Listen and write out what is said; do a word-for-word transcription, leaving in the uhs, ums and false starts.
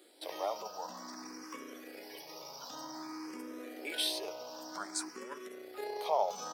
around the world. Each sip brings warmth, calm,